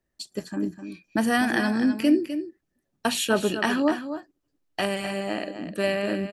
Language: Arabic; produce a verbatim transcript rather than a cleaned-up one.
مش تفهمي. مثلا انا ممكن اشرب القهوة آه ب...